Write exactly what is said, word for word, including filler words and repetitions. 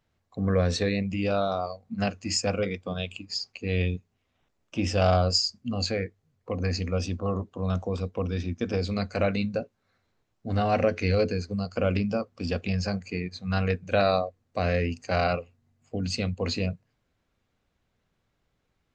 como lo hace hoy en día un artista de reggaetón X, que quizás, no sé, por decirlo así, por, por una cosa, por decir que te des una cara linda, una barra que diga que te des una cara linda, pues ya piensan que es una letra para dedicar full cien por ciento.